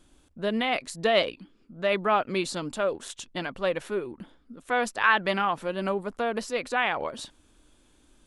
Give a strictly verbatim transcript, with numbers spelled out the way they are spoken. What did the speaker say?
The next day, they brought me some toast and a plate of food, the first I'd been offered in over thirty-six hours.